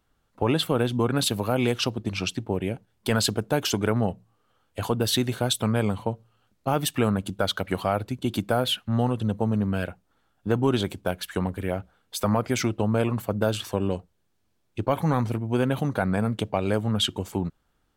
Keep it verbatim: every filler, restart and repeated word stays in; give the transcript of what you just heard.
Πολλές φορές μπορεί να σε βγάλει έξω από την σωστή πορεία και να σε πετάξει στον γκρεμό. Έχοντας ήδη χάσει τον έλεγχο, πάβεις πλέον να κοιτάς κάποιο χάρτη και κοιτάς μόνο την επόμενη μέρα. Δεν μπορείς να κοιτάξεις πιο μακριά, στα μάτια σου το μέλλον φαντάζει θολό. Υπάρχουν άνθρωποι που δεν έχουν κανέναν και παλεύουν να σηκωθούν.